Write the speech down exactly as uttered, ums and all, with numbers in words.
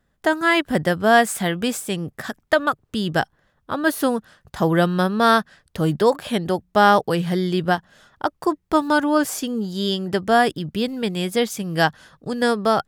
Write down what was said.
ꯇꯉꯥꯏꯐꯗꯕ ꯁꯔꯕꯤꯁꯁꯤꯡ ꯈꯛꯇꯃꯛ ꯄꯤꯕ ꯑꯃꯁꯨꯡ ꯊꯧꯔꯝ ꯑꯃ ꯊꯣꯏꯗꯣꯛ ꯍꯦꯟꯗꯣꯛꯄ ꯑꯣꯏꯍꯜꯂꯤꯕ ꯑꯀꯨꯞꯄ ꯃꯔꯣꯜꯁꯤꯡ ꯌꯦꯡꯗꯕ ꯏꯚꯦꯟꯠ ꯃꯦꯅꯦꯖꯔꯁꯤꯡꯒ ꯎꯅꯕ